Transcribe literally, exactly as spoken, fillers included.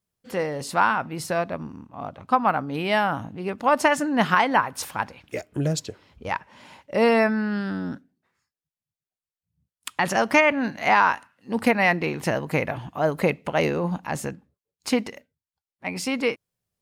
Det svarer vi så, der, og der kommer der mere. Vi kan prøve at tage sådan en highlights fra det. Ja, lad os det. Ja. Øhm, altså advokaten er, nu kender jeg en del til advokater og advokatbreve. Altså tit, man kan sige det,